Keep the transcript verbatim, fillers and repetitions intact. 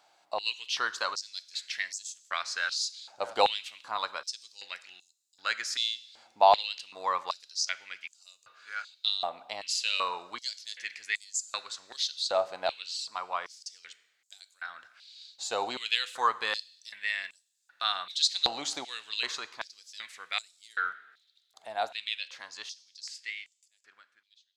a local church that was in like this transition process of going from kind of like that typical like legacy model into more of like a disciple making hub. Yeah. Um, and so we got connected because they needed some help with some worship stuff, and that was my wife Taylor's background. So we were there for a bit, and then um, just kind of loosely were relationally connected with them for about a year. And as they made that transition, we just stayed connected, went through the mission